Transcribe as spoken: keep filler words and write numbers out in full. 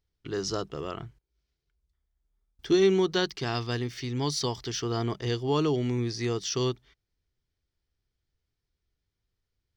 لذت ببرن. تو این مدت که اولین فیلم ها ساخته شدن و اقبال عمومی زیاد شد،